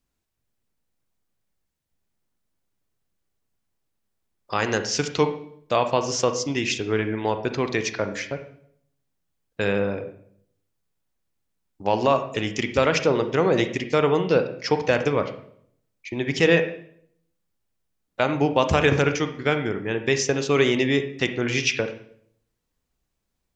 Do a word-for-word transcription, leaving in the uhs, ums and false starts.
Aynen sırf tok daha fazla satsın diye işte böyle bir muhabbet ortaya çıkarmışlar. Ee, Valla elektrikli araç da alınabilir ama elektrikli arabanın da çok derdi var. Şimdi bir kere ben bu bataryalara çok güvenmiyorum. Yani beş sene sonra yeni bir teknoloji çıkar.